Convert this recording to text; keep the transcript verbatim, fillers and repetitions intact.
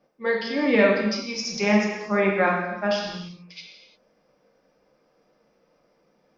Mercurio continues to dance and choreograph professionally.